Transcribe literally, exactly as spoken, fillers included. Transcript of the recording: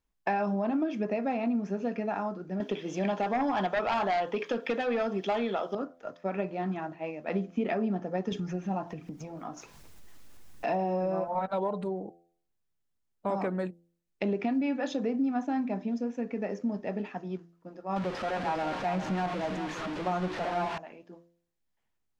آه هو انا مش بتابع يعني مسلسل كده اقعد قدام التلفزيون اتابعه. انا ببقى على تيك توك كده ويقعد يطلع لي لقطات اتفرج يعني على حاجه. بقالي كتير قوي ما تابعتش مسلسل على التلفزيون اصلا. ما آه. هو انا برضو. اه، اه. كمل. اللي كان بيبقى شددني مثلا كان في مسلسل كده اسمه تقابل حبيب، كنت بقعد اتفرج على بتاع ياسمين عبد العزيز، كنت بقعد اتفرج على حلقاته.